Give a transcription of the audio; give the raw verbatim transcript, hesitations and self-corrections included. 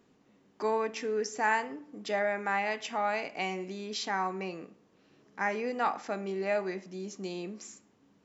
Goh Choo San Jeremiah Choy and Lee Shao Meng are you not familiar with these names